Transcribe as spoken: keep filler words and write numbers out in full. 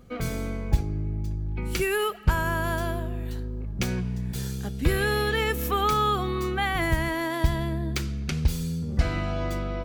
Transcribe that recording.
You are a beautiful